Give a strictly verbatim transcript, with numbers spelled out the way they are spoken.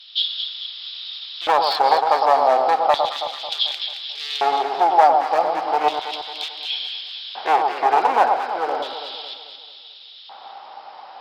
Biraz sonra kazanlarda buradan sen bir kere... Evet, görelim mi? Görelim.